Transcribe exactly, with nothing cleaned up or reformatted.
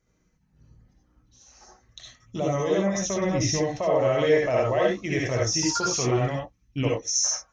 La novela muestra una visión favorable de Paraguay y de Francisco Solano López.